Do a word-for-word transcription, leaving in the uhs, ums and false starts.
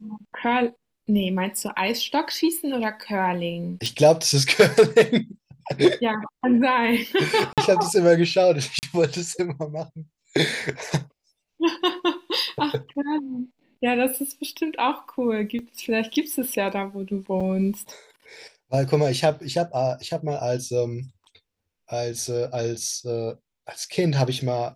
Curl, nee, meinst du Eisstockschießen oder Curling? Ich glaube, das ist Curling. Ja, kann sein. Ich habe das immer geschaut. Ich wollte es immer machen. Ach, Curling. Ja, das ist bestimmt auch cool. Gibt's, vielleicht gibt es es ja da, wo du wohnst. Weil, guck mal, ich habe ich hab, äh, ich hab mal als, ähm, als, äh, als, äh, als Kind habe ich mal